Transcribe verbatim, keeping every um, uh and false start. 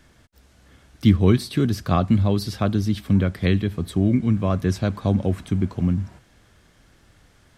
Die Holztür des Gartenhauses hatte sich von der Kälte verzogen und war deshalb kaum aufzubekommen.